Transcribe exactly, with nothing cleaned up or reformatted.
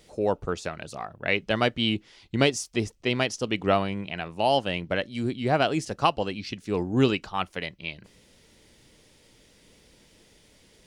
core personas are, right? There might be, you might, they, they might still be growing and evolving, but you you have at least a couple that you should feel really confident in.